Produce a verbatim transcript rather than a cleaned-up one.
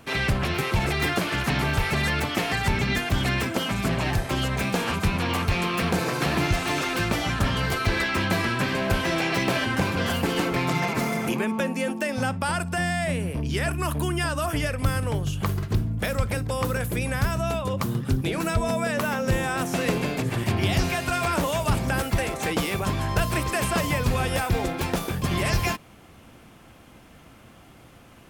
Viven pendiente en la parte, yernos, cuñados y hermanos, pero aquel pobre finado ni una bóveda le hacen. Y el que trabajó bastante se lleva la tristeza y el guayabo. Y el que